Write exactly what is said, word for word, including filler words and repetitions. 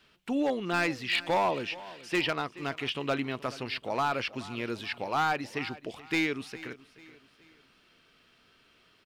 atuam nas escolas, seja na, na questão da alimentação escolar, as cozinheiras escolares, seja o porteiro, o secretário.